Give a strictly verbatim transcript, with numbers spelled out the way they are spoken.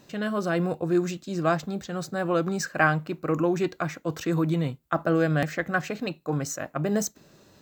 zájmu o využití zvláštní přenosné volební schránky prodloužit až o tři hodiny. Apelujeme však na všechny komise, aby nes